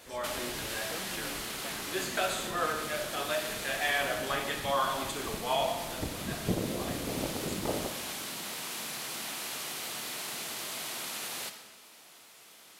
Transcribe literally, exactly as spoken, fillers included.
bar things of that nature. This customer elected to add a blanket bar onto the wall. That's what that looks like.